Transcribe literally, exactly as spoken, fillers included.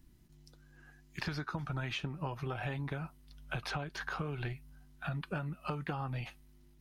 It is a combination of Lehenga, a tight choli, and an Odhani.